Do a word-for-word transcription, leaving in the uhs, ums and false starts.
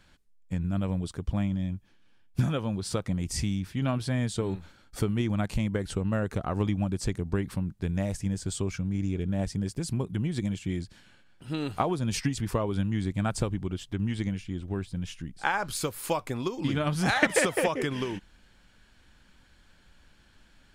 and none of them was complaining. None of them was sucking their teeth. You know what I'm saying? So mm. for me, when I came back to America, I really wanted to take a break from the nastiness of social media, the nastiness. This the music industry is. Hmm. I was in the streets before I was in music, and I tell people the, the music industry is worse than the streets. Abso-fucking-lutely. You know what I'm saying? Abso-fucking-lutely.